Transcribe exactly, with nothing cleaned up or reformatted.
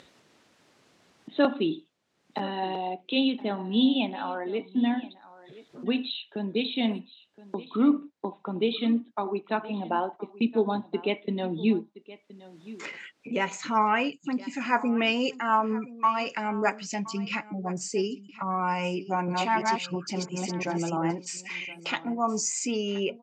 Sophie, uh, can you tell me and our listeners which condition or group of conditions are we talking about if people want to get to know you? Yes, hi. Thank you for having me. Um, I am representing C A C N A one C. I run a charity called Timothy Syndrome Alliance. C A C N A one C